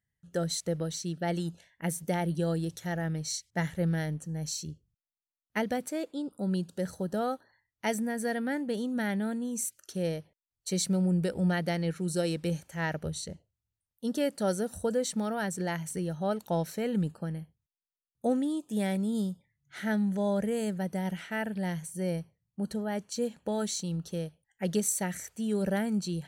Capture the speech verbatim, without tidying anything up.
داشته باشی ولی از دریای کرمش بهره مند نشی. البته این امید به خدا از نظر من به این معنا نیست که چشممون به اومدن روزای بهتر باشه. اینکه تازه خودش ما رو از لحظه حال غافل میکنه. امید یعنی همواره و در هر لحظه متوجه باشیم که اگه سختی و رنجی